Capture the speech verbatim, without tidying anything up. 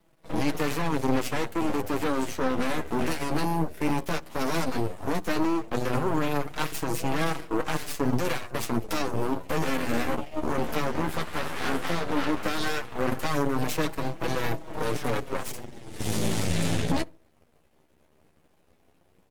لتجاوز المشاكل، لتجاوز الشعوبات، ودائما في نطاق تضامن وطني اللي هو احسن سلاح واحسن درع باش نقاوموا الارهاب ونقاوموا الفقر ونقاوموا البطاله ونقاوموا المشاكل اللي شعوب